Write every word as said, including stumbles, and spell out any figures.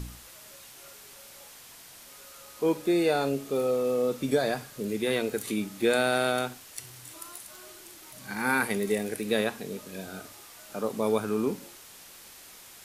Oke, yang ketiga ya. Ini dia yang ketiga. Nah, ini dia yang ketiga ya. Ini kita taruh bawah dulu.